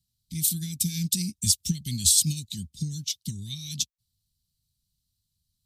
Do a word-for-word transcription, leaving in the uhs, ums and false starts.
you forgot to empty is prepping to smoke your porch, garage,